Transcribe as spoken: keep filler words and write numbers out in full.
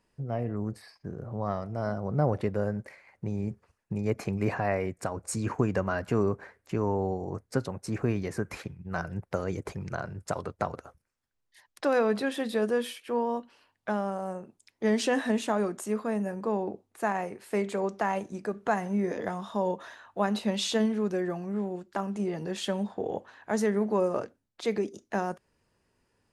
原来如此，哇，那我那我觉得你你也挺厉害，找机会的嘛，就就这种机会也是挺难得，也挺难找得到的。对，我就是觉得说，呃，人生很少有机会能够在非洲待一个半月，然后完全深入的融入当地人的生活，而且如果这个